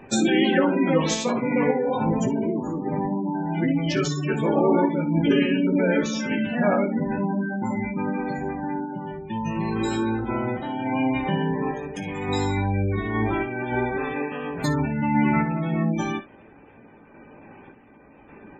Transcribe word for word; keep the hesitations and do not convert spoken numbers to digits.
See yonder sun go on too. We just get on and do the best we can.